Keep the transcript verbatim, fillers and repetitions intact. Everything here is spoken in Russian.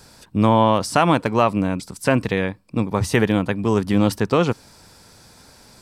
Но самое-то главное, что в центре, ну, во все времена так было, в девяностые тоже,